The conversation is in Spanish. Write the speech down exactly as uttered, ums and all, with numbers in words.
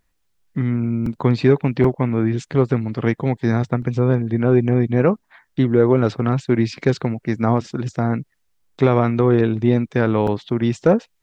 Mm, coincido contigo cuando dices que los de Monterrey como que nada están pensando en el dinero, dinero, dinero, y luego en las zonas turísticas como que nada más le están clavando el diente a los turistas